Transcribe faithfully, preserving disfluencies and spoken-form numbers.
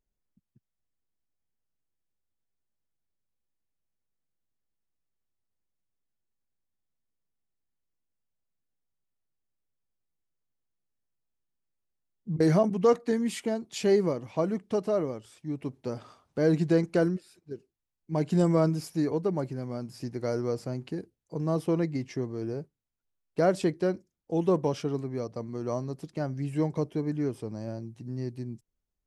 Beyhan Budak demişken şey var. Haluk Tatar var YouTube'da. Belki denk gelmişsindir. Makine mühendisliği. O da makine mühendisiydi galiba sanki. Ondan sonra geçiyor böyle. Gerçekten o da başarılı bir adam böyle anlatırken vizyon katabiliyor sana yani dinlediğin.